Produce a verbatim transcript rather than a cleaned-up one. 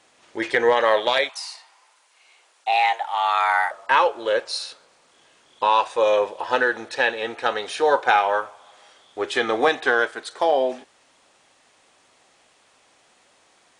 We can run our lights and our outlets off of one hundred ten incoming shore power, which in the winter, if it's cold,